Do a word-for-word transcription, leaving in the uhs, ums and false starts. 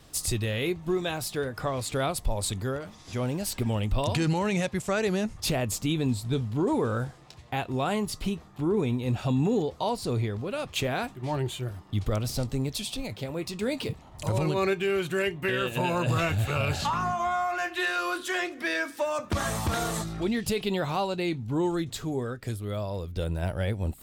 Today, brewmaster Karl Strauss, Paul Segura, joining us. Good morning, Paul. Good morning. Happy Friday, man. Chad Stevens, the brewer at Lions Peak Brewing in Hamul, also here. What up, Chad? Good morning, sir. You brought us something interesting. I can't wait to drink it. All I want to do is drink beer for breakfast. All I want to do is drink beer for breakfast. When you're taking your holiday brewery tour, because we all have done that, right? When